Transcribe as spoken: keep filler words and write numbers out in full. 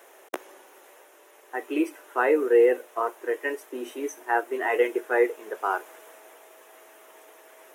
At least five rare or threatened species have been identified in the park.